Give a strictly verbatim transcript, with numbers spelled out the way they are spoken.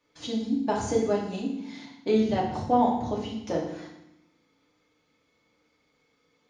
finit par s'éloigner et la proie en profite.